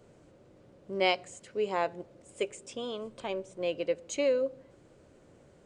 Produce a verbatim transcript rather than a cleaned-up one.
Next, we have sixteen times negative two.